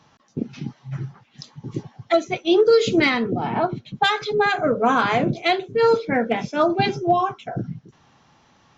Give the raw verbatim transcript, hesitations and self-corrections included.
As the Englishman left, Fatima arrived and filled her vessel with water.